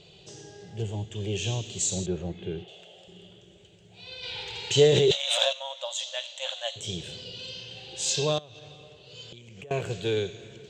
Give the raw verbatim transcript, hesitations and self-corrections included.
devant tous les gens qui sont devant eux. Pierre est vraiment dans une alternative. Soit il garde